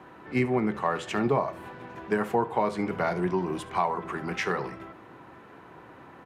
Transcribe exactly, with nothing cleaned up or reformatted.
even when the car is turned off, therefore causing the battery to lose power prematurely.